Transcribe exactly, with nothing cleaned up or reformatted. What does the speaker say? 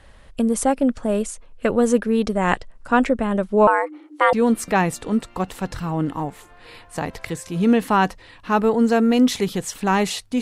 In the second place, it was agreed that contraband of war Religionsgeist und Gottvertrauen auf. Seit Christi Himmelfahrt habe unser menschliches Fleisch die